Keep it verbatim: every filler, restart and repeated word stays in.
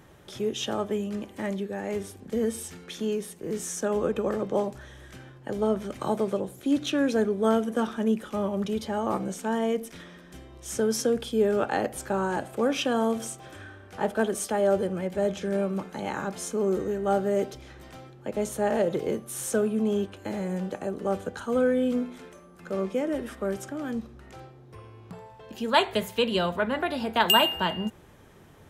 cute shelving, and you guys, this piece is so adorable. I love all the little features. I love the honeycomb detail on the sides. So, so cute. It's got four shelves. I've got it styled in my bedroom. I absolutely love it. Like I said, it's so unique and I love the coloring. Go get it before it's gone. If you like this video, remember to hit that like button.